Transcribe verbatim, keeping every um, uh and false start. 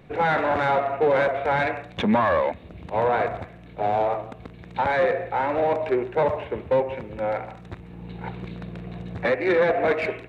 Time run out before I have to sign it? Tomorrow. All right. Uh, I I want to talk to some folks, and uh, have you had much